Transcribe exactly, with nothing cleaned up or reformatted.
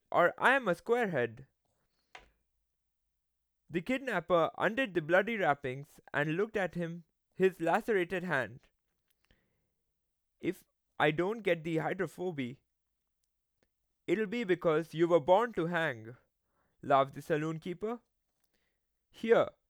or I am a squarehead." The kidnapper undid the bloody wrappings and looked at him, his lacerated hand. "If I don't get the hydrophoby, it'll be because you were born to hang," laughed the saloon keeper. "Here,